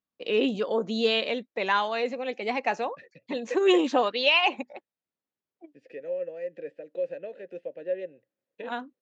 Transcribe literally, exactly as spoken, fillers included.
Ey, yo odié el pelado ese con el que ella se casó. El uy, lo odié. Es que no, no entres, tal cosa, no, que tus papás ya vienen. ¿Qué? Ah.